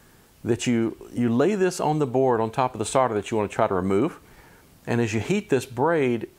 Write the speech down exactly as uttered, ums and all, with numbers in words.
that you, you lay this on the board on top of the solder that you want to try to remove. And as you heat this braid,